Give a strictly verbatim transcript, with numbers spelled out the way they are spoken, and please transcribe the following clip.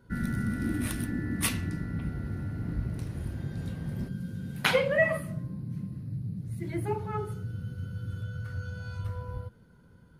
Les glaces, c'est les empreintes.